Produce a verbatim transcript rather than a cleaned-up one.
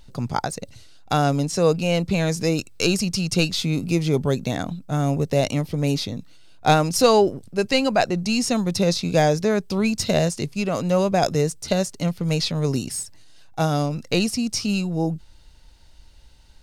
composite. Um, and so again, parents, they A C T takes you, gives you a breakdown uh, with that information. Um, so the thing about the December test, you guys, there are three tests. If you don't know about this, test information release. Um, A C T will